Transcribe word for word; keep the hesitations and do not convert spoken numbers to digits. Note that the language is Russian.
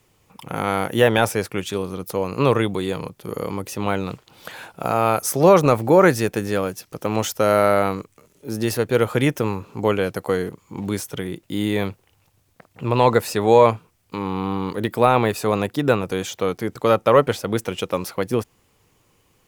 Я мясо исключил из рациона. Ну, рыбу ем вот максимально. Сложно в городе это делать, потому что здесь, во-первых, ритм более такой быстрый, и много всего, м, рекламы и всего накидано, то есть что ты куда-то торопишься, быстро что там схватил.